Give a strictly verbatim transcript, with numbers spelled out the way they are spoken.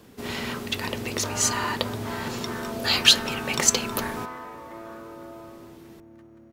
which kind of makes me sad. I actually made a mixtape for